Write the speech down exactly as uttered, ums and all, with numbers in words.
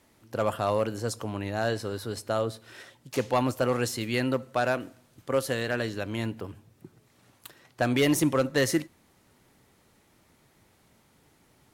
trabajadores de esas comunidades o de esos estados y que podamos estarlos recibiendo para proceder al aislamiento. También es importante decir